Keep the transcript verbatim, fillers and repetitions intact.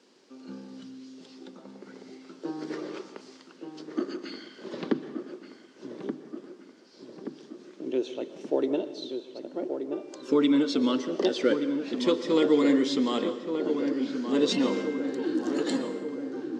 Do this for like forty minutes? Do this for like right? forty minutes? forty minutes of mantra? That's right. Until, till everyone enters samadhi. Let us know.